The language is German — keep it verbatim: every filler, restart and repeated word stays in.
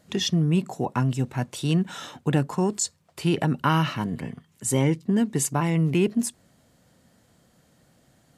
optischen Mikroangiopathien oder kurz T M A handeln, seltene, bisweilen lebens